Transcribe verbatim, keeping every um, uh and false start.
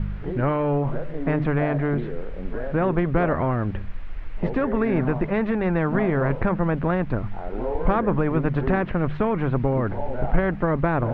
No, answered Andrews. They'll be better armed. He still believed that the engine in their rear had come from Atlanta, probably with a detachment of soldiers aboard, prepared for a battle.